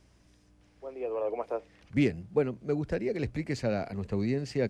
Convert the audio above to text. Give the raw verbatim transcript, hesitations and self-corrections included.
Buen día, Eduardo, ¿cómo estás? Bien, bueno, me gustaría que le expliques a, la, a nuestra audiencia